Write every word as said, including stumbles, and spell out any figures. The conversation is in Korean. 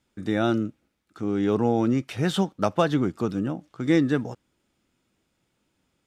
대한 그 여론이 계속 나빠지고 있거든요. 그게 이제 뭐